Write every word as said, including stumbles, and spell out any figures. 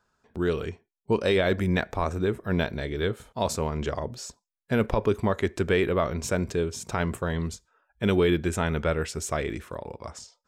Really? Will A I be net positive or net negative, also on jobs? And a public market debate about incentives, timeframes, and a way to design a better society for all of us.